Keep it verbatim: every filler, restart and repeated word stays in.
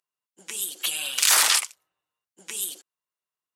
B K. B.